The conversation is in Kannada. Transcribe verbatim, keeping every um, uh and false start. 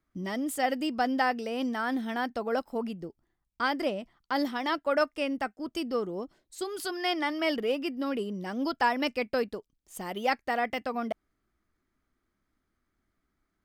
ನನ್ ಸರದಿ ಬಂದಾಗ್ಲೇ ನಾನ್ ಹಣ ತಗೊಳಕ್ ಹೋಗಿದ್ದು, ಆದ್ರೆ ಅಲ್ಲ್ ಹಣ ಕೊಡೋಕೇಂತ ಕೂತಿದ್ದೋರು ಸುಮ್ಸುಮ್ನೇ ನನ್ಮೇಲ್ ರೇಗಿದ್ನೋಡಿ ನಂಗೂ ತಾಳ್ಮೆ ಕೆಟ್ಟೋಯ್ತು, ಸರ್ಯಾಗ್ ತರಾಟೆ ತಗೊಂಡೆ.